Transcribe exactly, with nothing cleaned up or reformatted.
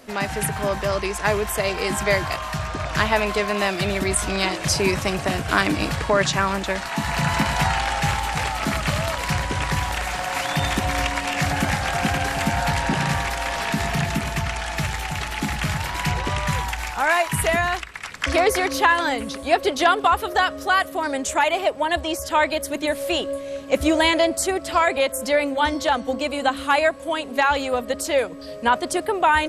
My physical abilities, I would say, is very good. I haven't given them any reason yet to think that I'm a poor challenger. All right, Sarah, here's your challenge. You have to jump off of that platform and try to hit one of these targets with your feet. If you land on two targets during one jump, we'll give you the higher point value of the two, not the two combined.